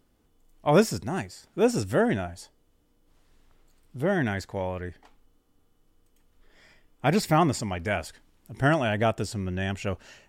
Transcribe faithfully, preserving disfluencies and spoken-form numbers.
Oh, this is nice. This is very nice. Very nice quality. I just found this on my desk. Apparently, I got this in the NAMM show.